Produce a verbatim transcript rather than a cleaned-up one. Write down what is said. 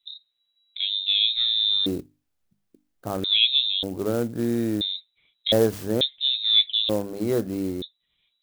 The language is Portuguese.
Está ali um grande exemplo de economia de